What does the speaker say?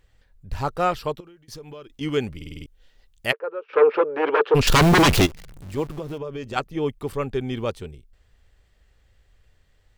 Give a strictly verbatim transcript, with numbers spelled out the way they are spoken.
ঢাকা, সতেরোই December UNB. একাদশ সংসদ নির্বাচন সামনে রেখে জোটবদ্ধভাবে জাতীয় ঐক্যফ্রন্টের নির্বাচনী